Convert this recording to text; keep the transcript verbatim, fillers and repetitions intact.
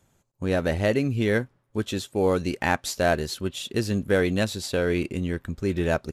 We have a heading here, which is for the app status, which isn't very necessary in your completed application.